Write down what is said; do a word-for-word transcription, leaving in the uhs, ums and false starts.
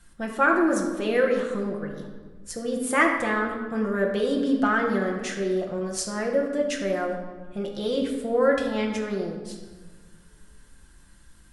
My father was very hungry, so he sat down under a baby banyan tree on the side of the trail and ate four tangerines.